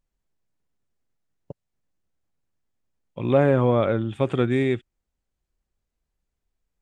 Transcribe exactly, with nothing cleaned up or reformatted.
والله هو الفترة دي